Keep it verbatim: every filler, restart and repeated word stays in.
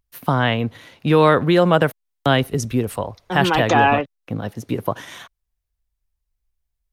fine. Your real mother life is beautiful. Oh Hashtag my God. Real life is beautiful.